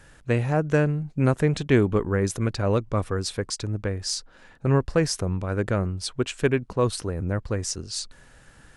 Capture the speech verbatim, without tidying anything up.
They had then nothing to do but raise the metallic buffers fixed in the base, and replace them by the guns, which fitted closely in their places.